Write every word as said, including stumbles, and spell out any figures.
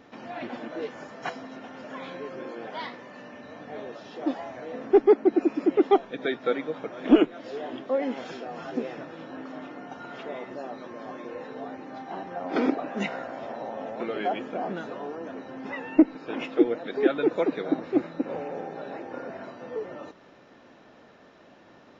Esto es histórico, Jorge. Uy. ¿Tú lo habías visto? No. Es el show especial del Jorge, bueno.